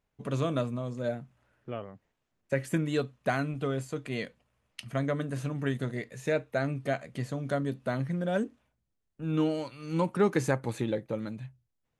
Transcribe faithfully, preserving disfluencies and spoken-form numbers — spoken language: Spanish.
personas, ¿no? O sea, Claro. se ha extendido tanto eso que, francamente, hacer un proyecto que sea tan, ca- que sea un cambio tan general, no, no creo que sea posible actualmente.